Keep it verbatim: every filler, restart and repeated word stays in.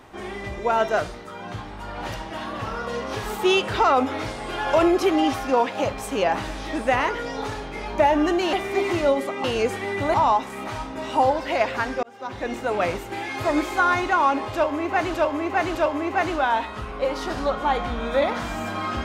Well done. Feet come underneath your hips here. Then, bend the knees, lift the heels, knees, lift off, hold here, hand goes back into the waist. From side on, don't move any, don't move any, don't move anywhere. It should look like this.